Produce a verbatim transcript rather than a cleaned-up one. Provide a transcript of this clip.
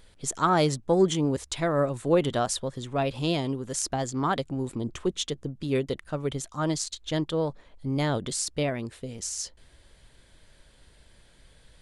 His eyes, bulging with terror, avoided us, while his right hand, with a spasmodic movement, twitched at the beard that covered his honest, gentle, and now despairing face.